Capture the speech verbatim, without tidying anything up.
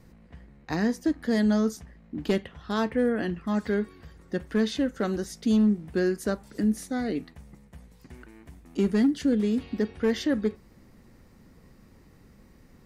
As the kernels get hotter and hotter, the pressure from the steam builds up inside. Eventually, the pressure becomes